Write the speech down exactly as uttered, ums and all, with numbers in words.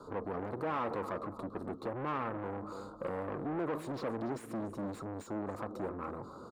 proprio allargato, fa tutti i prodotti a mano, eh, un negozio diciamo di vestiti su misura fatti a mano.